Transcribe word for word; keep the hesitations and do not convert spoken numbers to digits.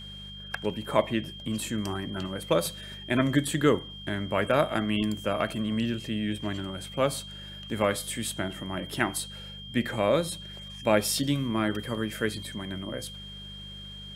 will be copied into my NanoS Plus, and I'm good to go. And by that, I mean that I can immediately use my NanoS Plus device to spend from my accounts, because by seeding my recovery phrase into my NanoS